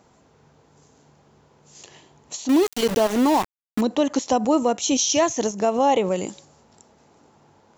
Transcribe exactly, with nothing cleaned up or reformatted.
В смысле давно? Мы только с тобой вообще сейчас разговаривали.